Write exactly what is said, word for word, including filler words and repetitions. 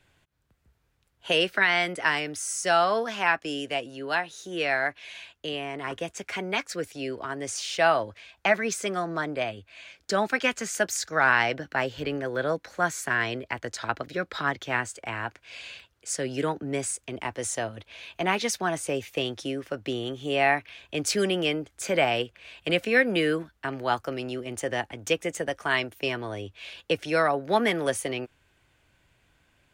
Hey friend, I am so happy that you are here and I get to connect with you on this show every single Monday. Don't forget to subscribe by hitting the little plus sign at the top of your podcast app so you don't miss an episode. And I just want to say thank you for being here and tuning in today. And if you're new, I'm welcoming you into the Addicted to the Climb family. If you're a woman listening,